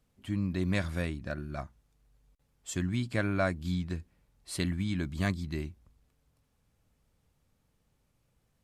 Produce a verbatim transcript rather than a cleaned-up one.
une des merveilles d'Allah. Celui qu'Allah guide, c'est lui le bien guidé.